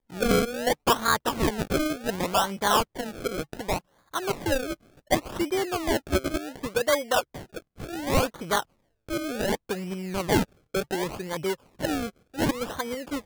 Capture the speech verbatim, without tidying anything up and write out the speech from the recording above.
Beratermen mandaten sudah amat tidak mengerti sudah ubat tidak tunggu nada itu singado hanya itu